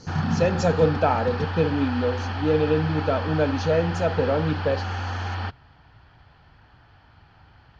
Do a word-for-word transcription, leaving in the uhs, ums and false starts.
Senza contare che per Windows viene venduta una licenza per ogni personaggio.